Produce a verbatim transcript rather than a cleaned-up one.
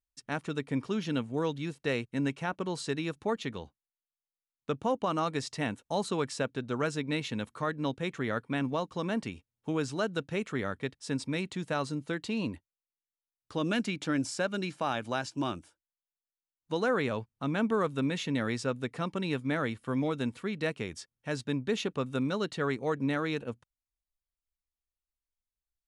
after the conclusion of World Youth Day in the capital city of Portugal. The Pope on August tenth also accepted the resignation of Cardinal Patriarch Manuel Clemente, who has led the Patriarchate since May two thousand thirteen. Clemente turned seventy-five last month. Valerio, a member of the missionaries of the Company of Mary for more than three decades, has been Bishop of the Military Ordinariate of